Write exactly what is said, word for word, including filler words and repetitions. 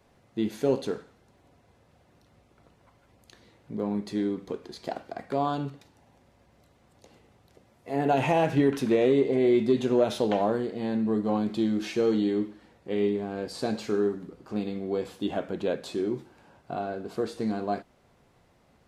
the filter. I'm going to put this cap back on. And I have here today a digital S L R, and we're going to show you a uh, sensor cleaning with the HEPA Jet two. Uh, the first thing I like